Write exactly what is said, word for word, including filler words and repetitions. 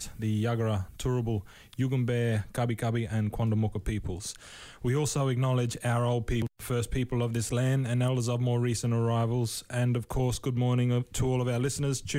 Impact, the Yagara, Turrbal, Yugambeh, Kabi Kabi and Quandamooka peoples. We also acknowledge our old people, first people of this land and elders of more recent arrivals. And of course, good morning to all of our listeners.